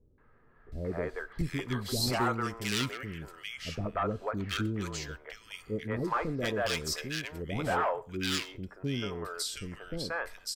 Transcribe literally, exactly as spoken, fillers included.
Hey, there's gathering information about what you're doing. It might send that information without the consumer's consent.